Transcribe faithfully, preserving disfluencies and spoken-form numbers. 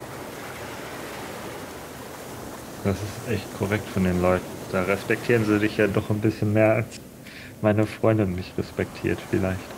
Das ist echt korrekt von den Leuten. Da respektieren sie dich ja doch ein bisschen mehr, als meine Freundin mich respektiert, vielleicht.